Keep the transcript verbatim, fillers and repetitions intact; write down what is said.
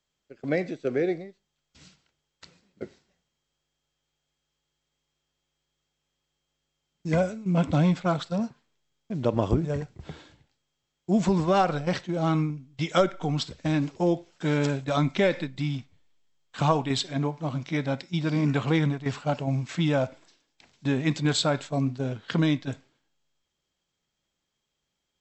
De gemeentes, dat weet ik niet. Ja, mag ik nog één vraag stellen? Dat mag u. Ja, ja. Hoeveel waarde hecht u aan die uitkomst en ook uh, de enquête die gehouden is en ook nog een keer dat iedereen de gelegenheid heeft gehad om via de internetsite van de gemeente